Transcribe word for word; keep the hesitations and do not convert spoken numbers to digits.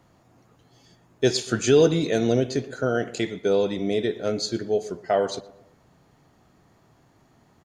Its fragility and limited current capability made it unsuitable for power supply.